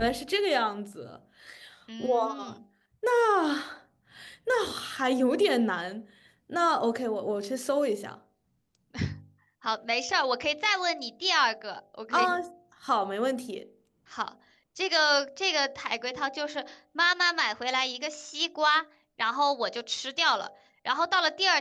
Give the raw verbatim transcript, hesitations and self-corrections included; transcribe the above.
来是这个样子，我嗯，那那还有点难。那 OK，我我去搜一下好，没事儿，我可以再问你第二个，我可啊。以。好，没问题。好，这个这个海龟汤就是妈妈买回来一个西瓜，然后我就吃掉了，然后到了第二